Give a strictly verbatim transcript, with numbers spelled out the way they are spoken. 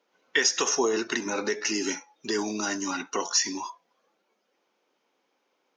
Esto fue el primer declive de un año al próximo.